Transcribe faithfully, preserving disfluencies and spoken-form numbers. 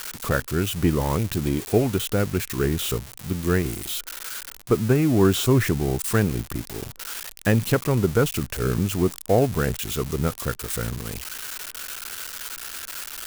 The Crackers belonged to the old-established race of the Greys, but they were sociable, friendly people, and kept on the best of terms with all branches of the Nutcracker family.